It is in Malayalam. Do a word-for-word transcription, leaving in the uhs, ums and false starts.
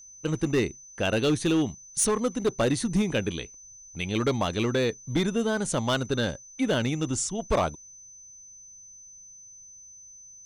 ത്തിന്റെ കരകൗശലവും സ്വർണത്തിന്റെ പരിശുദ്ധിയും കണ്ടില്ലേ? നിങ്ങളുടെ മകളുടെ ബിരുദദാന സമ്മാനത്തിന് ഇത് അണിയുന്നത് സൂപ്പറാകും.